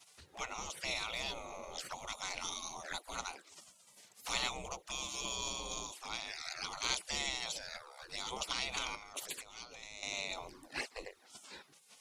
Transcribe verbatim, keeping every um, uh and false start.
Bueno, es que alguien seguro que no recuerda. Fue un grupo, joder, la verdad es que llegamos a ir al festival de...